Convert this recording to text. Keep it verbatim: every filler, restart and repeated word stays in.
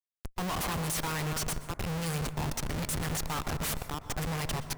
and what a family's fine is really important, and it's the next part of, of my job to